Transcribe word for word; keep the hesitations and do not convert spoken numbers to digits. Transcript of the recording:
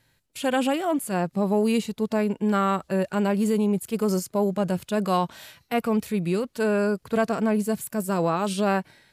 przerażające. Powołuje się tutaj na analizę niemieckiego zespołu badawczego E-Contribute, która to analiza wskazała, że